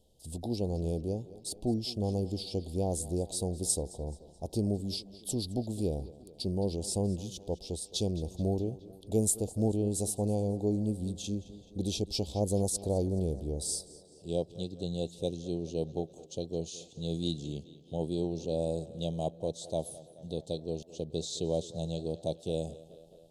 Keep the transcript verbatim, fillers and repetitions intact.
W górze na niebie spójrz na najwyższe gwiazdy, jak są wysoko, a ty mówisz, cóż Bóg wie, czy może sądzić poprzez ciemne chmury? Gęste chmury zasłaniają go i nie widzi, gdy się przechadza na skraju niebios. Job nigdy nie twierdził, że Bóg czegoś nie widzi. Mówił, że nie ma podstaw do tego, żeby zsyłać na niego takie